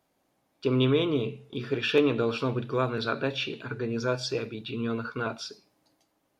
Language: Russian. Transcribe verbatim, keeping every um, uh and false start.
Тем не менее, их решение должно быть главной задачей Организации Объединенных Наций.